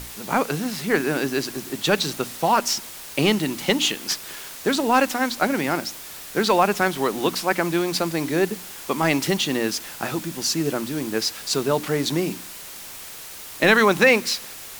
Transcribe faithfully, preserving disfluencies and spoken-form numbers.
The Bible, this is here, it judges the thoughts and intentions. There's a lot of times, I'm gonna be honest, there's a lot of times where it looks like I'm doing something good, but my intention is, I hope people see that I'm doing this so they'll praise me. And everyone thinks